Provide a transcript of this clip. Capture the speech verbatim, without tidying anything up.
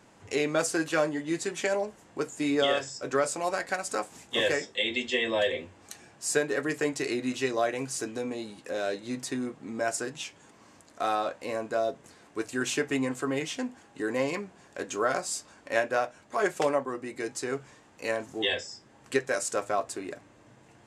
a message on your YouTube channel with the uh, yes. address and all that kind of stuff? Yes, okay. A D J Lighting. Send everything to A D J Lighting. Send them a uh, YouTube message. Uh, and uh, with your shipping information, your name, address, and uh, probably a phone number would be good too. And we'll yes. get that stuff out to you.